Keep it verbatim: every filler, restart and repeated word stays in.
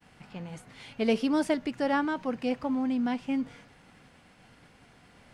Elegimos el pictograma porque es como una imagen